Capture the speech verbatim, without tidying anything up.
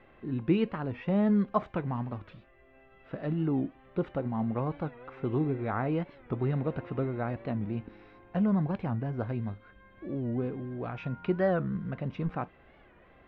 البيت علشان افطر مع مراتي. فقال له تفطر مع مراتك في دور الرعاية؟ طب وهي مراتك في دور الرعاية بتعمل ايه؟ قال له انا مراتي عندها زهايمر و... وعشان كده ما كانش ينفع